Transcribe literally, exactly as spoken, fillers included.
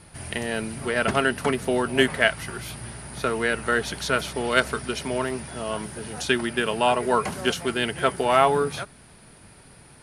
and we had one hundred twenty-four new captures. So we had a very successful effort this morning. Um, as you can see, we did a lot of work just within a couple hours.